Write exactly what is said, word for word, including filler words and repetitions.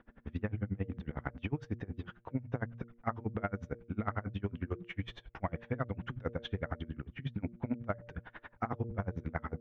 via le mail de la radio, c'est-à-dire contact arobase la radio du lotus point fr, donc tout attaché à la radio du lotus, donc contact arobase la radio